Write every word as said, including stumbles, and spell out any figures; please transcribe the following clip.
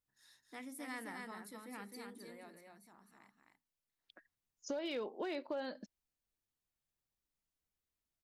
但是现在男方却非常坚决的要要小孩。所以未婚